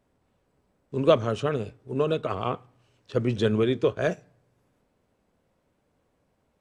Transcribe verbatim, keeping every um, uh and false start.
उनका भाषण है। उन्होंने कहा छब्बीस जनवरी तो है,